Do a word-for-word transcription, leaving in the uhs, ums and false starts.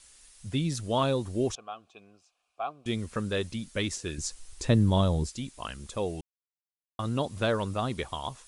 These wild water mountains, bounding from their deep bases, ten miles deep I'm told, are not there on thy behalf,